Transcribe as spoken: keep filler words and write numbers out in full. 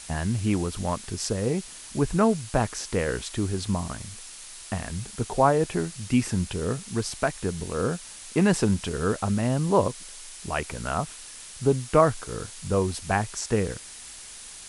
and he was wont to say, with no backstairs to his mind, and the quieter, decenter, respectabler, innocenter a man looked, like enough, the darker those backstairs.